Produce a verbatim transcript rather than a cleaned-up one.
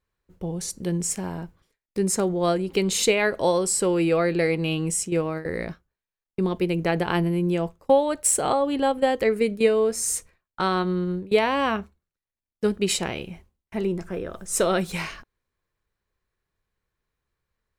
post dun sa dun sa wall. You can share also your learnings, your yung mga pinagdadaanan ninyo, quotes. Oh, we love that. Or videos. Um, yeah. Don't be shy. Halina kayo. So, yeah.